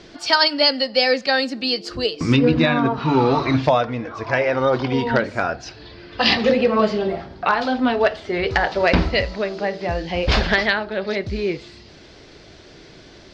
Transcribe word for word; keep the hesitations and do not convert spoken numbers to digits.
Telling them that there is going to be a twist. Meet me down in the pool in five minutes, okay? And I'll give you your credit cards. Okay, I'm gonna get my wetsuit on now. I left my wetsuit at the wetsuit boarding place the other day, and I now gotta wear this.